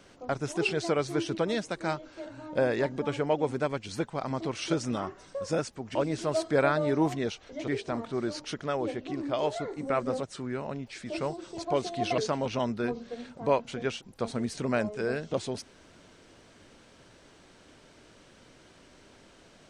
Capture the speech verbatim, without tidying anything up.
artystycznie jest coraz wyższy. To nie jest taka, jakby to się mogło wydawać, zwykła amatorszyzna. Zespół, gdzie oni są wspierani również, gdzieś tam, który skrzyknęło się kilka osób i prawda, pracują, oni ćwiczą z polskich rząd, samorządy, bo przecież to są instrumenty, to są